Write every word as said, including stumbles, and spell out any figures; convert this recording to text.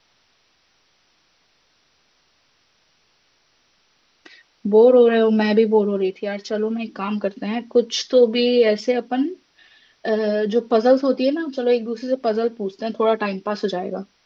Bore हो रहे हो, मैं भी बोर हो रही थी यार। चलो ना एक काम करते हैं, कुछ तो भी ऐसे अपन अ, जो पजल्स होती है ना, चलो एक दूसरे से पजल पूछते हैं, थोड़ा टाइम पास हो जाएगा।